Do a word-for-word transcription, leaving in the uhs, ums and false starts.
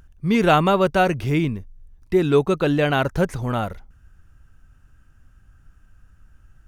मी रामावतार घेईन, ते लोककल्याणार्थच होणार.